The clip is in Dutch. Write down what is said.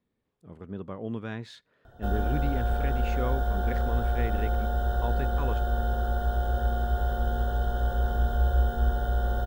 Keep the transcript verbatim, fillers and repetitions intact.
over het middelbaar onderwijs. En de Rudy en Freddy Show van Brechtman en Frederik, die altijd alles